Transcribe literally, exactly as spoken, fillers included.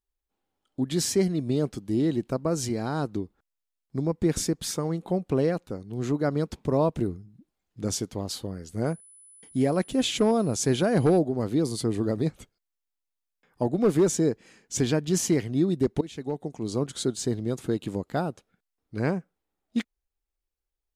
O discernimento dele está baseado numa percepção incompleta, num julgamento próprio das situações, né? E ela questiona, você já errou alguma vez no seu julgamento? Alguma vez você, você já discerniu e depois chegou à conclusão de que o seu discernimento foi equivocado? Né? E